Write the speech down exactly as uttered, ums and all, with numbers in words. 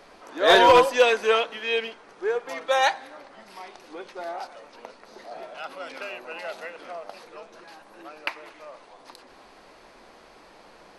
Yo, I see us here. You feel me? We'll be back. What's that? That's what I tell you, but you got better sauce.